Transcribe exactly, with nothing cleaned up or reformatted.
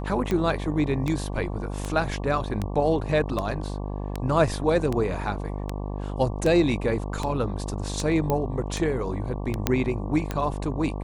How would you like to read a newspaper that flashed out in bold headlines, "Nice weather we are having," or daily gave columns to the same old material you had been reading week after week?